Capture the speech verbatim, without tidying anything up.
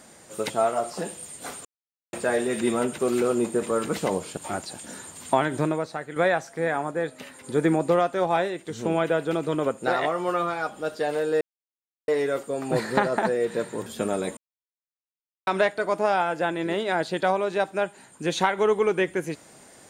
তো সার আছে, চাইলে ডিমান্ড করলেও নিতে পারবে, সমস্যা। আচ্ছা, অনেক ধন্যবাদ শাকিল ভাই, আজকে আমাদের যদি মধ্যরাতেও হয় একটু সময় দেওয়ার জন্য ধন্যবাদ। না, আমার মনে হয় আপনার চ্যানেলে এরকম মধ্যরাতে এটা প্রফেশনাল। আমরা একটা কথা জানি নেই, সেটা হলো যে আপনার যে ষাঁড় গরুগুলো দেখতেছি